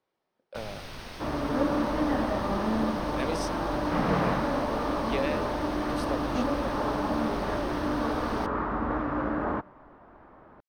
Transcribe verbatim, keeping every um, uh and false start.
Nemyslím, je dostatečné.